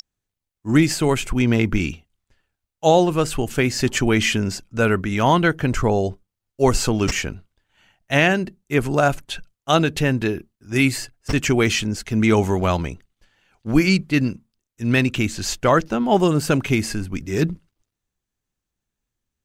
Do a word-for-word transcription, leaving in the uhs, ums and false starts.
resourced we may be, all of us will face situations that are beyond our control or solution. And if left unattended, these situations can be overwhelming. We didn't, in many cases, start them, although in some cases we did.